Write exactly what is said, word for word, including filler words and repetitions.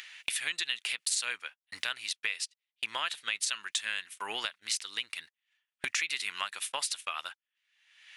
If Herndon had kept sober and done his best, he might have made some return for all that Mister Lincoln, who treated him like a foster father,